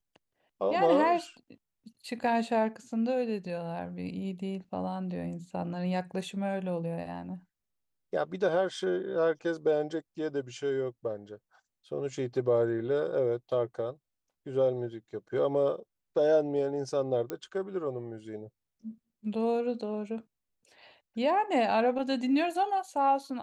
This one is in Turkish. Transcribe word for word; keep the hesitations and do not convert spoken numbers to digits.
Yani Ama her çıkan şarkısında öyle diyorlar. Bir iyi değil falan diyor insanların. Yaklaşımı öyle oluyor yani. ya bir de her şey herkes beğenecek diye de bir şey yok bence. Sonuç itibariyle evet, Tarkan güzel müzik yapıyor ama beğenmeyen insanlar da çıkabilir onun müziğini. Doğru doğru. Yani arabada dinliyoruz ama sağ olsun